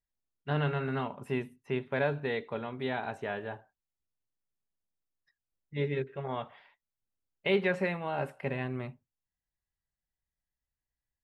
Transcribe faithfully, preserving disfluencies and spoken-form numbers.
No, no, no, no, no. Si, si fueras de Colombia hacia allá. Sí, sí, es como, hey, yo sé de modas, créanme.